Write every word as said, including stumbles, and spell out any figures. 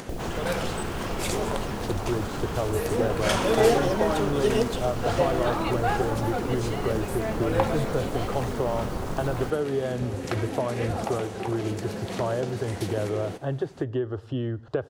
The bridge to cover it together. Um, the highlights went in with really great pictures, interesting contrast, and at the very end, the defining strokes really just to tie everything together and just to give a few definitions.